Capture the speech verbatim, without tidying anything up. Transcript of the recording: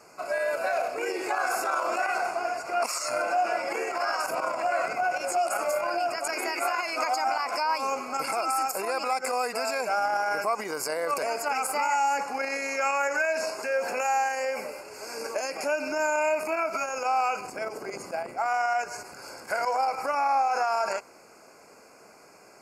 Black eye, did you? You probably deserved it. It's a flag we Irish do claim. It can never belong to free staters who have brought on it.